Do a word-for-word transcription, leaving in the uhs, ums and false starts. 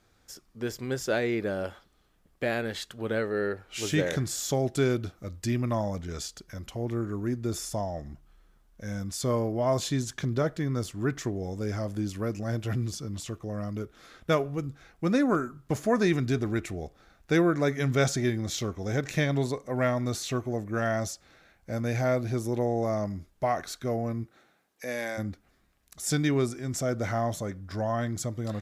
this Miss Aida banished whatever was she there. Consulted a demonologist and told her to read this psalm. And so while she's conducting this ritual, they have these red lanterns and a circle around it. Now, when when they were, before they even did the ritual, they were like investigating the circle. They had candles around this circle of grass, and they had his little um, box going, and Cindy was inside the house, like drawing something on a